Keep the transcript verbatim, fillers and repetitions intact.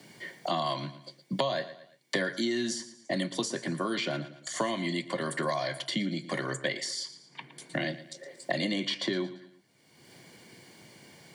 Um, but there is an implicit conversion from unique putter of derived to unique putter of base, right? And in H two,